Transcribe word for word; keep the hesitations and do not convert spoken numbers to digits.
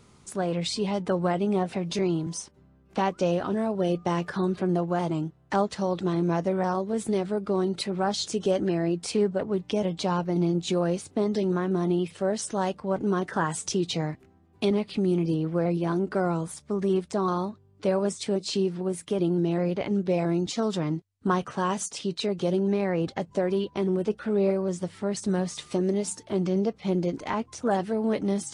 Later she had the wedding of her dreams. That day on our way back home from the wedding, Elle told my mother Elle was never going to rush to get married too, but would get a job and enjoy spending my money first, like what my class teacher. In a community where young girls believed all there was to achieve was getting married and bearing children, my class teacher getting married at thirty and with a career was the first most feminist and independent act Elle ever witnessed.